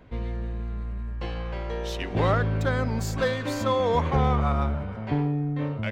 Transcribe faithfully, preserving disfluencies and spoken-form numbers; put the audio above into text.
She worked and slaved so hard, a